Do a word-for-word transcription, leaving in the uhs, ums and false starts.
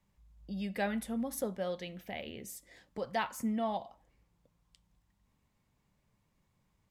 you go into a muscle building phase, but that's not